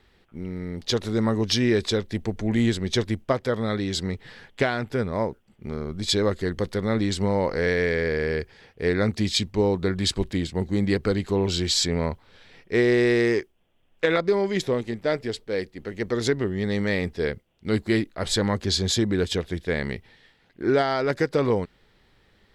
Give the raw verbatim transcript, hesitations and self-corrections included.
mh, certe demagogie, certi populismi, certi paternalismi. Kant, no, diceva che il paternalismo è, è l'anticipo del dispotismo, quindi è pericolosissimo. E, e l'abbiamo visto anche in tanti aspetti, perché per esempio mi viene in mente, noi qui siamo anche sensibili a certi temi, la, la Catalogna.